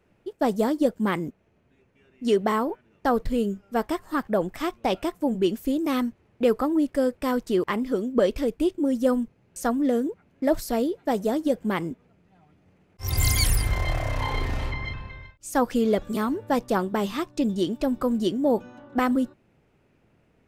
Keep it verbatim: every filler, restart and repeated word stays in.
và gió giật mạnh. Dự báo, tàu thuyền và các hoạt động khác tại các vùng biển phía Nam đều có nguy cơ cao chịu ảnh hưởng bởi thời tiết mưa dông, sóng lớn, lốc xoáy và gió giật mạnh. Sau khi lập nhóm và chọn bài hát trình diễn trong công diễn một, ba mươi